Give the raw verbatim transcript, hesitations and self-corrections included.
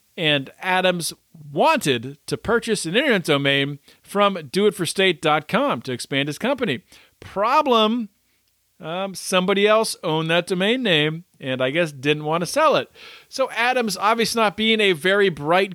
and Adams wanted to purchase an internet domain from do it for state dot com to expand his company. Problem, um, somebody else owned that domain name and I guess didn't want to sell it. So Adams, obviously not being a very bright